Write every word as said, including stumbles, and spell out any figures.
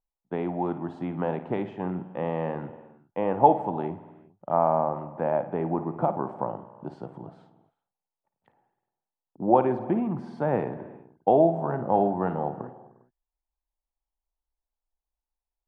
they would receive medication and and hopefully um, that they would recover from the syphilis. What is being said over and over and over